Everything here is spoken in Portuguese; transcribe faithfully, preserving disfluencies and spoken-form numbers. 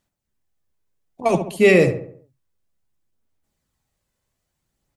Qual que é?